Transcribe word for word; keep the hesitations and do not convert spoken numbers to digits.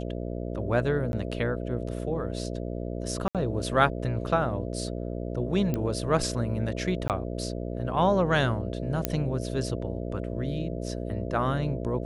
the weather and the character of the forest. The sky was wrapped in clouds, the wind was rustling in the treetops, and all around nothing was visible but reeds and dying broken